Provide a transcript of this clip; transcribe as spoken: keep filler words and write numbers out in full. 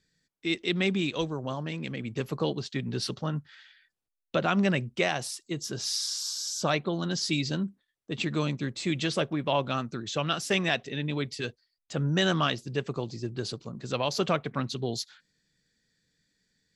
it, it may be overwhelming. It may be difficult with student discipline, but I'm going to guess it's a cycle and a season that you're going through too, just like we've all gone through. So I'm not saying that in any way to, to minimize the difficulties of discipline, because I've also talked to principals